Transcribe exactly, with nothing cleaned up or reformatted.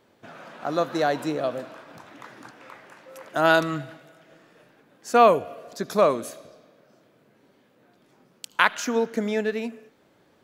I love the idea of it. Um, so, to close, actual community